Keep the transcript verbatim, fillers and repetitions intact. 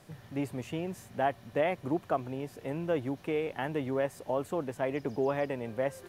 these machines that their group companies in the U K and the U S also decided to go ahead and invest